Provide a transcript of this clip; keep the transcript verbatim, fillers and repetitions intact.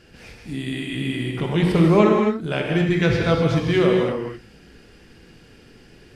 Y como hizo el gol, la crítica será positiva.